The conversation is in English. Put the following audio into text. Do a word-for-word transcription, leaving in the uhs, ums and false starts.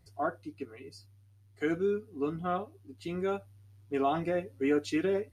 Arctic emeries: Kobu, Lunho, Lichinga, Milange, Riochire,